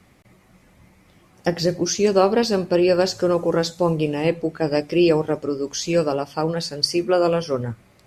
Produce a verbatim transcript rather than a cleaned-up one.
Execució d'obres en períodes que no corresponguin a època de cria o reproducció de la fauna sensible de la zona.